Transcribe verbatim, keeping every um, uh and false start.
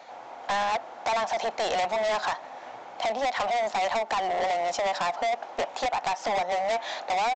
ตารางสถิติอะไรพวกนี้ค่ะแทนที่จะทำให้มันไซส์เท่ากันหรืออะไรอย่างนี้ใช่ไหมคะเพื่อเปรียบเทียบอัตราส่วนอะไรเงี้ยแต่ว่า